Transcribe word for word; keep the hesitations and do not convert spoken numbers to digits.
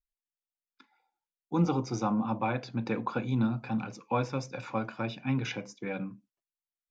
Unsere Zusammenarbeit mit der Ukraine kann als äußerst erfolgreich eingeschätzt werden.